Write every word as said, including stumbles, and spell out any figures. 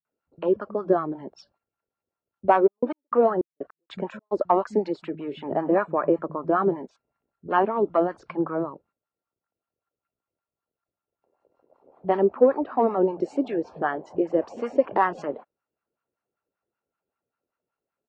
apical dominance. By removing the growing disc, which controls auxin distribution and therefore apical dominance, lateral buds can grow. An important hormone in deciduous plants is abscisic acid.